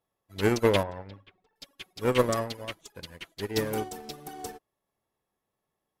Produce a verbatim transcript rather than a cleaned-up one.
Move along. Move along, watch the next video.